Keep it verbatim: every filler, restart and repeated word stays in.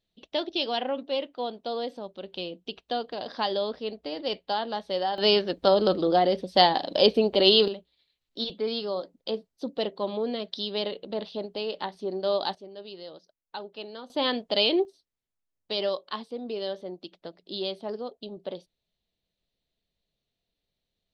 TikTok llegó a romper con todo eso, porque TikTok jaló gente de todas las edades, de todos los lugares, o sea, es increíble. Y te digo, es súper común aquí ver, ver gente haciendo, haciendo videos, aunque no sean trends, pero hacen videos en TikTok y es algo impresionante.